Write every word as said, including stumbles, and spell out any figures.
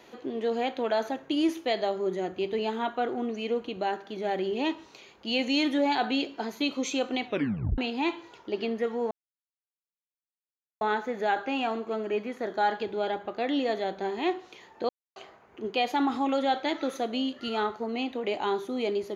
जो है थोड़ा सा टीस पैदा हो जाती है। तो यहाँ पर उन वीरों की बात की जा रही है कि ये वीर जो है अभी हंसी खुशी अपने परिवार में हैं, लेकिन जब वो वहाँ से जाते हैं या उनको अंग्रेजी सरकार के द्वारा पकड़ लिया जाता है तो कैसा माहौल हो जाता है, तो सभी की आंखों में थोड़े आंसू यानी